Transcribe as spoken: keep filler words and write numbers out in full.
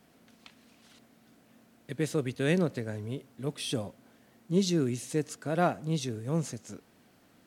エペソビトへの手紙ろく章にじゅういち節からにじゅうよん節。